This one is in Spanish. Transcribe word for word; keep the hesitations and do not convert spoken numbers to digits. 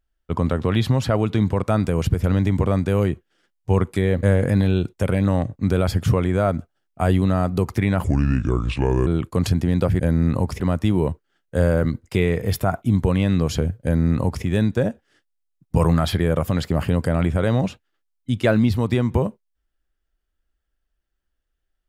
El contractualismo se ha vuelto importante o especialmente importante hoy porque eh, en el terreno de la sexualidad hay una doctrina jurídica que es la del consentimiento en afirmativo eh, que está imponiéndose en Occidente por una serie de razones que imagino que analizaremos y que al mismo tiempo